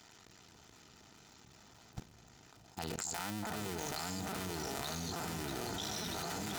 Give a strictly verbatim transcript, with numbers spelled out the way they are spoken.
Александр Лос.